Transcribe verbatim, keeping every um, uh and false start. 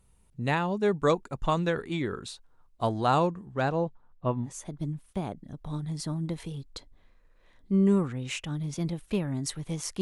Now there broke upon their ears a loud rattle of had been fed upon his own defeat, nourished on his interference with his scheme.